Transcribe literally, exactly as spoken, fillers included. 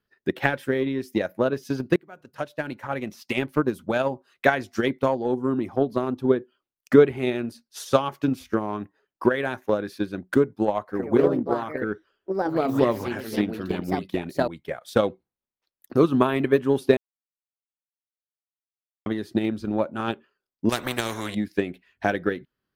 the catch radius, the athleticism. Think about the touchdown he caught against Stanford as well. Guys draped all over him. He holds on to it. Good hands, soft and strong, great athleticism, good blocker, willing blocker. Love, love, love what I've seen from him week in and week out. So those are my individual stands, obvious names and whatnot. Let me know who you think had a great